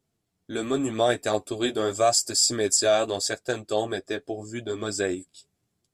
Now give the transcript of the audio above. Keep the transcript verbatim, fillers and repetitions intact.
Le monument était entouré d'un vaste cimetière dont certaines tombes étaient pourvues de mosaïques.